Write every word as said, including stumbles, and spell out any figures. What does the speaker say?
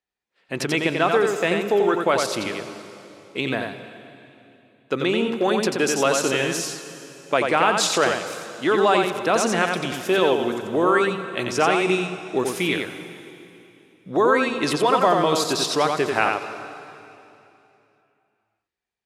and to make another thankful request to you. Amen. The main point of this lesson is, by God's strength, your life doesn't have to be filled with worry, anxiety, or fear. Worry is one of our most destructive habits.